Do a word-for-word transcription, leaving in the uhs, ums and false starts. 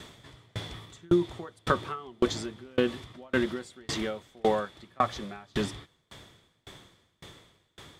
two quarts per pound, which is a good water to grist ratio for decoction mashes.